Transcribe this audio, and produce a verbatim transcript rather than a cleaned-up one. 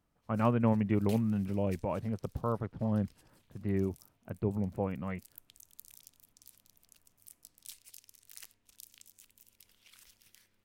I know they normally do London in July, but I think it's the perfect time to do a Dublin Fight Night.